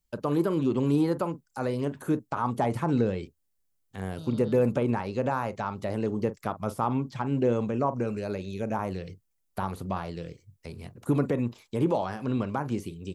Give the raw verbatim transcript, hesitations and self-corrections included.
ตรงนี้ต้องอยู่ตรงนี้แล้วต้องอะไรเงี้ยคือตามใจท่านเลยอ่าคุณจะเดินไปไหนก็ได้ตามใจท่านเลยคุณจะกลับมาซ้ำชั้นเดิมไปรอบเดิมหรืออะไรอย่างงี้ก็ได้เลยตามสบายเลยอะไรเงี้ยคือมันเป็นอย่างที่บอกฮะมันเหมือนบ้านผีสิงจ